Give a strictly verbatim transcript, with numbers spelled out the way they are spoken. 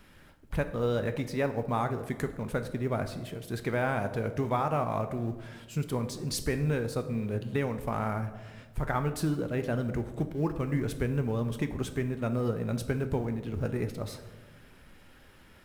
plat noget. Jeg gik til Hjallerup Marked og fik købt nogle falske Levi's t-shirts. Det skal være, at uh, du var der, og du synes, det var en, en spændende sådan uh, levn fra, fra gammel tid, eller et eller andet, men du kunne bruge det på en ny og spændende måde. Måske kunne du spænde et eller andet, en eller anden spændende bog ind i det, du havde læst også.